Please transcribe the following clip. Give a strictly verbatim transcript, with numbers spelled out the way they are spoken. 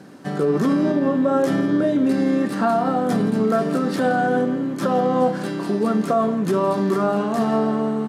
ก็รู้ว่ามันไม่มีทางและตัวฉันก็ควรต้องยอมรับ